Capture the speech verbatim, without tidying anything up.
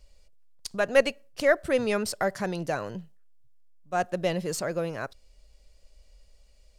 But Medicare premiums are coming down, but the benefits are going up.